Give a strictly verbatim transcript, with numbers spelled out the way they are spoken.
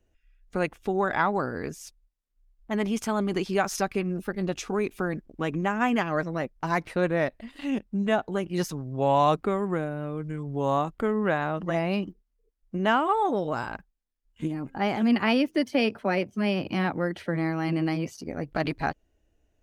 for like four hours. And then he's telling me that he got stuck in freaking Detroit for like nine hours. I'm like, I couldn't. No, like you just walk around and walk around. Right. Like, no. Yeah. I, I mean, I used to take flights. My aunt worked for an airline and I used to get like buddy pass